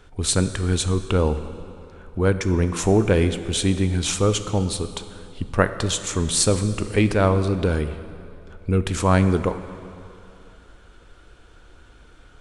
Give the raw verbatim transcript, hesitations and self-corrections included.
was sent to his hotel, where during four days preceding his first concert, he practiced from seven to eight hours a day, notifying the doctor